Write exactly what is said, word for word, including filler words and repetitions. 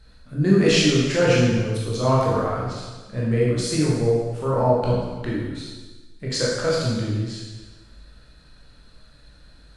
A new issue of Treasury notes was authorized and made receivable for all public dues, except custom duties,